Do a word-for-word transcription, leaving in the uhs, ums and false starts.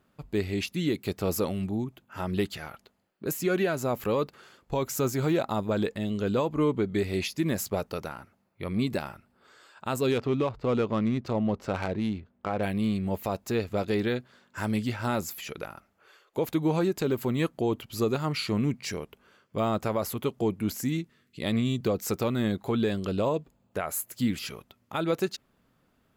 بهشتی که تازه اون بود حمله کرد. بسیاری از افراد پاکسازی‌های اول انقلاب رو به بهشتی نسبت دادن یا میدن. از آیت الله طالقانی تا مطهری، قرنی، مفتح و غیره همگی حذف شدن. گفتگوهای تلفنی قطبزاده هم شنود شد و توسط قدوسی یعنی دادستان کل انقلاب دستگیر شد. البته